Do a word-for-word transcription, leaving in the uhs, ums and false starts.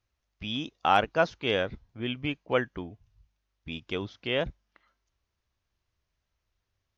P R का square will be equal to P Q square.